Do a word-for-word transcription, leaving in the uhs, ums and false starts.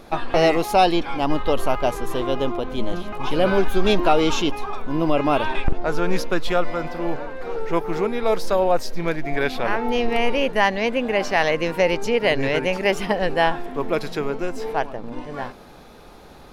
Pe Rusalii ne-am întors acasă să-i vedem pe tineri și le mulțumim că au ieșit în număr mare. Ați venit special pentru Jocul Junilor sau ați nimerit din greșeală? Am nimerit, dar nu e din greșeală, e din fericire, din nu fericire. E din greșeală, da. Vă place ce vedeți? Foarte mult, da.